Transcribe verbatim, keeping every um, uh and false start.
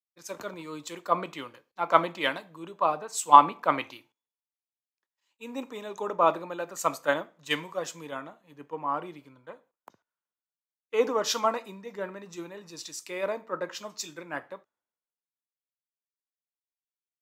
സർക്കാർ നിയോഗിച്ച ഒരു കമ്മിറ്റിയുണ്ട്. ആ കമ്മിറ്റിയാണ് ഗുരുപാദ സ്വാമി കമ്മിറ്റി. ഇന്ത്യൻ പീനൽ കോഡ് ബാധകമല്ലാത്ത സംസ്ഥാനം ജമ്മു കാശ്മീരാണ്. ഇതിപ്പോൾ മാറിയിരിക്കുന്നുണ്ട്. ഏത് വർഷമാണ് India government juvenile justice care and protection of children act